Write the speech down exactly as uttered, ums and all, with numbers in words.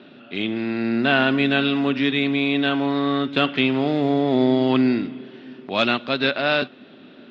إنا من المجرمين منتقمون ولقد آت